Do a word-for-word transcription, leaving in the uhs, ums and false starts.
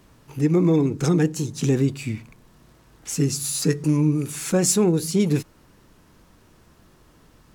des moments dramatiques qu'il a vécus. C'est cette façon aussi de